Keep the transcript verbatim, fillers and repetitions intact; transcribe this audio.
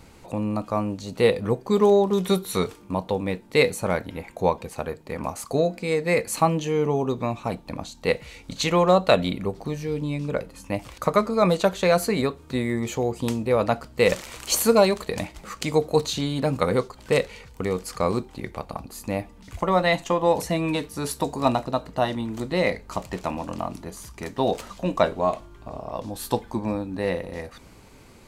こんな感じでろくロールずつまとめてさらにね小分けされてます。合計でさんじゅうロールぶん入ってまして、いちロールあたりろくじゅうにえんぐらいですね。価格がめちゃくちゃ安いよっていう商品ではなくて、質が良くてね、拭き心地なんかが良くてこれを使うっていうパターンですね。これはねちょうど先月ストックがなくなったタイミングで買ってたものなんですけど、今回はあもうストック分で